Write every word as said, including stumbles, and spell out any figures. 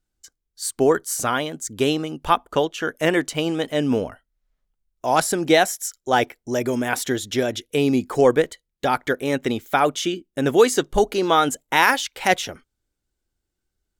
sports, science, gaming, pop culture, entertainment, and more. Awesome guests like LEGO Masters judge Amy Corbett, Doctor Anthony Fauci, and the voice of Pokemon's Ash Ketchum.